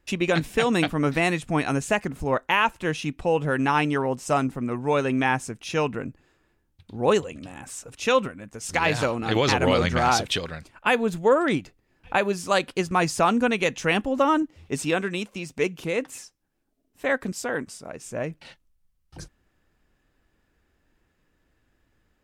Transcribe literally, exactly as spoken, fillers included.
She began filming from a vantage point on the second floor after she pulled her nine-year-old son from the roiling mass of children. Roiling mass of children at the Sky yeah, Zone on It was Adamo a roiling Drive. mass of children. I was worried. I was like, is my son going to get trampled on? Is he underneath these big kids? Fair concerns, I say.